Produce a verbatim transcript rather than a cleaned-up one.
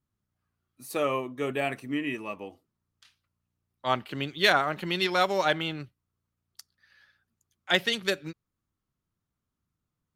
So go down to community level. On community, yeah, on community level. I mean, I think that